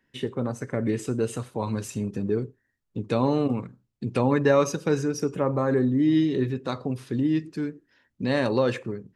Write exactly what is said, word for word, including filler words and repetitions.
mexer com a nossa cabeça dessa forma, assim, entendeu? Então, então o ideal é você fazer o seu trabalho ali, evitar conflito, né? Lógico,